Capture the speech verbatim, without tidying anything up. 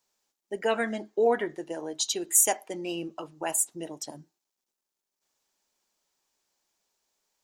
The government ordered the village to accept the name of West Middleton.